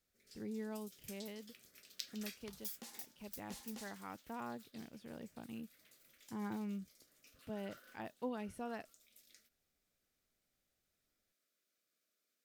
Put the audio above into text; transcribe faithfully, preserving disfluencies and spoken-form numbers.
three-year-old kid, and the kid just kept asking for a hot dog, and it was really funny. Um, but I oh I saw that